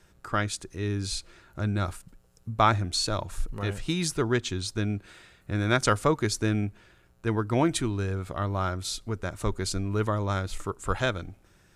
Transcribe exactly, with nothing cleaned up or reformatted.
Christ is enough by himself. Right. If he's the riches, then and then that's our focus, then then we're going to live our lives with that focus and live our lives for, for heaven.